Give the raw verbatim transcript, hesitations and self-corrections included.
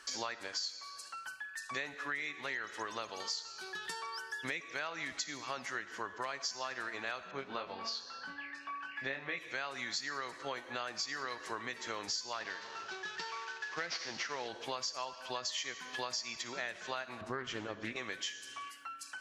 lightness. Then create layer for levels. Make value two hundred for bright slider in output levels. Then make value zero point nine zero for midtone slider. Press Ctrl plus Alt plus Shift plus E to add flattened version of the image.